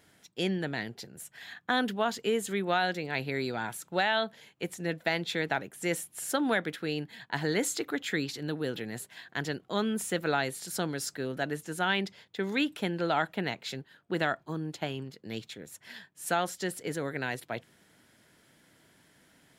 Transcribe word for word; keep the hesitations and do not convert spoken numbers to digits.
in the mountains. And what is rewilding, I hear you ask? Well, it's an adventure that exists somewhere between a holistic retreat in the wilderness and an uncivilized summer school that is designed to rekindle our connection with our untamed natures. Solstice is organised by